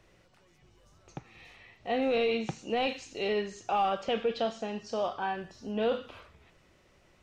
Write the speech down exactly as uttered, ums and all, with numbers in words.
Anyways, next is our temperature sensor, and nope,